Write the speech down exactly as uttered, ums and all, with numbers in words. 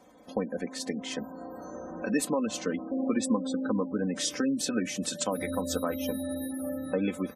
point of extinction. At this monastery, Buddhist monks have come up with an extreme solution to tiger conservation. They live with